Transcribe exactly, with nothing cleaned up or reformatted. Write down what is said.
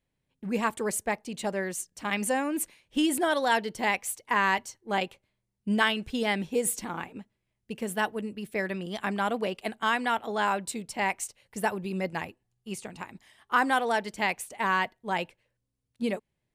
we have to respect each other's time zones. He's not allowed to text at like nine p.m. his time because that wouldn't be fair to me. I'm not awake, and I'm not allowed to text because that would be midnight Eastern time. I'm not allowed to text at like, you know,